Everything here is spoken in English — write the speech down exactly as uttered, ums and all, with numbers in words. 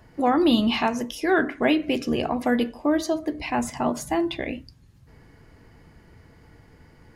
Warming has occurred rapidly over the course of the past half-century.